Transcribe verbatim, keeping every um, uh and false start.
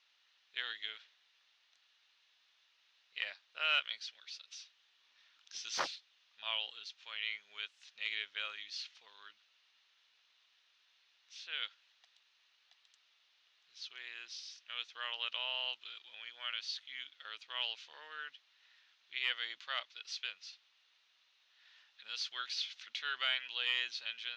There we go. Yeah, that makes more sense. Because this model is pointing with negative values forward. So, this way is no throttle at all, but when we want to scoot our throttle forward, we have a prop that spins. And this works for turbine blades, engines.